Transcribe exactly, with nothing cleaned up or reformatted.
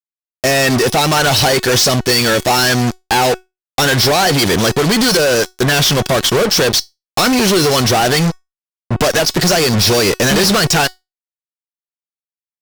And if I'm on a hike or something, or if I'm out on a drive even, like when we do the, the national parks road trips, I'm usually the one driving, but that's because I enjoy it, and it is my time